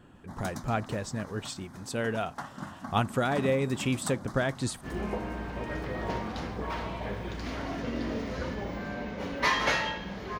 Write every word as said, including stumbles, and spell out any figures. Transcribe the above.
Pride Podcast Network, Steven Serta. On Friday, the Chiefs took the practice.